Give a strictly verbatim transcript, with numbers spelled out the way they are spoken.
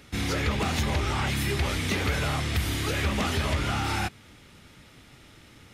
Think about your life, you wouldn't give it up. Think about your life.